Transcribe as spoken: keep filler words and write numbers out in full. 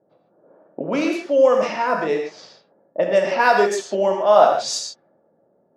We form habits, and then habits form us.